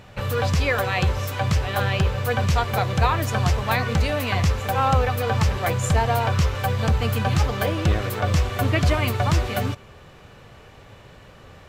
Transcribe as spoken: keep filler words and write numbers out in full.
First year, and I and I heard them talk about regattas, and I'm like, well, why aren't we doing it? It's like, oh, we don't really have the right setup. And I'm thinking, do you have a lake? Yeah, we have. We've got giant pumpkins.